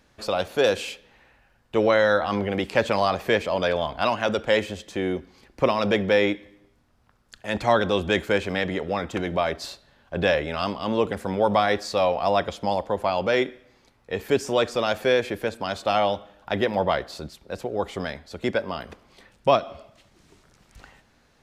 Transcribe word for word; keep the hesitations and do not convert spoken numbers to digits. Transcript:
that I fish to where I'm going to be catching a lot of fish all day long. I don't have the patience to put on a big bait and target those big fish and maybe get one or two big bites a day. You know, I'm, I'm looking for more bites, so I like a smaller profile bait. It fits the lakes that I fish, it fits my style, I get more bites. It's, that's what works for me, so keep that in mind. But